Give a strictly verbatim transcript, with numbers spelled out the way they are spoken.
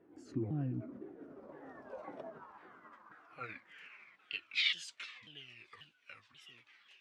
Slime. It's just clear and everything.